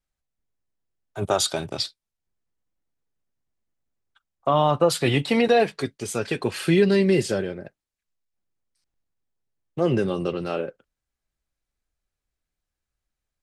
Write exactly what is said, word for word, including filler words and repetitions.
確かに確かに。ああ、確かに雪見大福ってさ、結構冬のイメージあるよね。なんでなんだろうね、あれ。